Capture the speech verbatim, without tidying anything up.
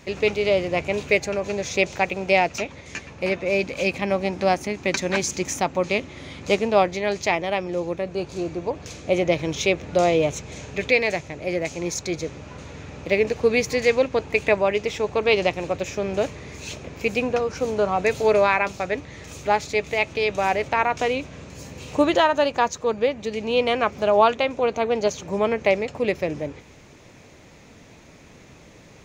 নীল পেন্টির এই যে দেখেন পেছনেও কিন্তু শেপ কাটিং দেওয়া আছে, এই যে এইখানেও কিন্তু আছে পেছনে স্টিক সাপোর্টের। এটা কিন্তু অরিজিনাল চায়নার, আমি লোগোটা দেখিয়ে দেবো। এই যে দেখেন শেপ দেওয়াই আছে, একটু টেনে দেখেন। এই যে দেখেন স্ট্রেচেবল, এটা কিন্তু খুবই স্ট্রেচেবল, প্রত্যেকটা বডিতে শো করবে। এই যে দেখেন কত সুন্দর, ফিটিংটাও সুন্দর হবে, পরেও আরাম পাবেন। প্লাস শেপটা একেবারে তাড়াতাড়ি, খুবই তাড়াতাড়ি কাজ করবে। যদি নিয়ে নেন আপনারা অল টাইম পরে থাকবেন, জাস্ট ঘুমানোর টাইমে খুলে ফেলবেন।